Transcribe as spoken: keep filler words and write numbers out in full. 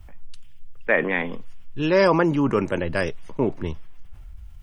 แต่ไงแล้วมันอยู่ดนปานใดได้รูปนี่